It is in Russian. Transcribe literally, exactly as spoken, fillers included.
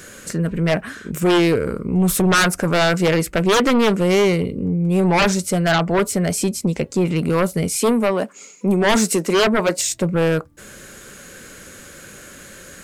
Если, например, вы мусульманского вероисповедания, вы не можете на работе носить никакие религиозные символы, не можете требовать, чтобы